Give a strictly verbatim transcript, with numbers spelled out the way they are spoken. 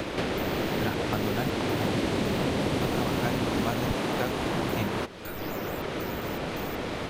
Para abandonar, va a trabajar en un bar de Chicago en